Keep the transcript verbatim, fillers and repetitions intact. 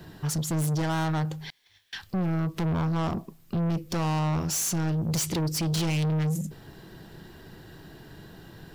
jsem se vzdělávat. Pomohlo mi to s distribucí Jane mezi